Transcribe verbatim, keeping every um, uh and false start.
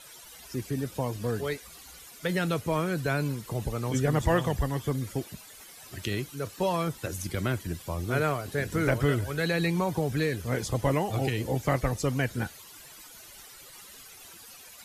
C'est Philippe Forsberg. Oui. Mais il n'y en a pas un, Dan, qu'on prononce. Il n'y en a pas un qu'on prononce comme il faut. OK. Il n'y en a pas un. Ça se dit comment, Philippe Forsberg? Alors, attends un peu. Un on, peu. A, on a l'alignement complet. Oui, ce sera pas long. Okay. On, on fait entendre ça maintenant.